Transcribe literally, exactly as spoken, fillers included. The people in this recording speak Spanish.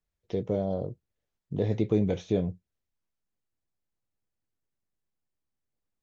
este, pa- de ese tipo de inversión.